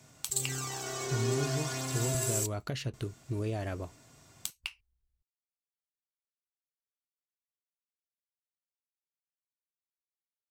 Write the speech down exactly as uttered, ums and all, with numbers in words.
Umuvu za rwakashatu niwe yarabaho.